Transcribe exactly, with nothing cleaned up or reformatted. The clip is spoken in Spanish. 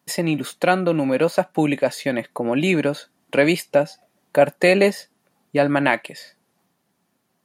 aparecen ilustrando numerosas publicaciones como libros, revistas, carteles y almanaques.